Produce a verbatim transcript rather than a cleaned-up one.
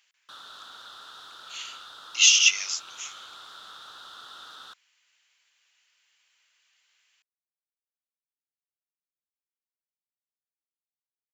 исчезнув.